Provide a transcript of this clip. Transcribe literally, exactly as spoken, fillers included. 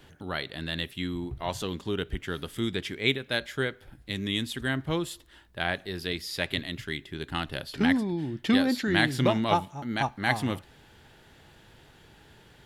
Right. And then if you also include a picture of the food that you ate at that trip in the Instagram post, that is a second entry to the contest. Two, Max, two yes, entries. Maximum of, ah, ah, ma- ah, maximum ah. of